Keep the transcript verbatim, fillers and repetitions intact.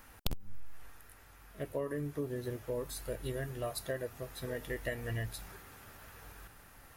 According to these reports, the event lasted approximately ten minutes.